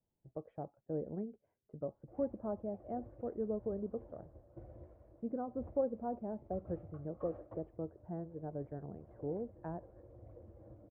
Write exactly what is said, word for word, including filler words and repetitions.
a bookshop affiliate link to both support the podcast and support your local indie bookstore. You can also support the podcast by purchasing notebooks, sketchbooks, pens, and other journaling tools at